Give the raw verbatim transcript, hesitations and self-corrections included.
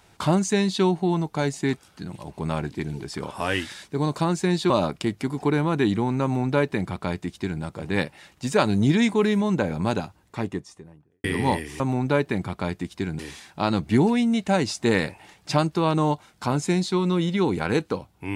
感染症法の改正っていうのが行われているんですよ、はい、でこの感染症は結局これまでいろんな問題点抱えてきている中で、実はあのに類ご類問題はまだ解決してないんですけども、えー、問題点抱えてきているので、あの病院に対してちゃんとあの感染症の医療をやれと